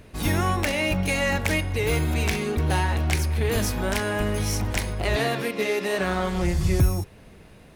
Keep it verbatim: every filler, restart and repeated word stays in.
You make every day feel like it's Christmas, every day that I'm with you.